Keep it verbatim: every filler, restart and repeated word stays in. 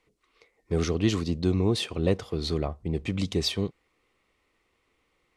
Mais aujourd'hui, je vous dis deux mots sur Lettres Zola, une publication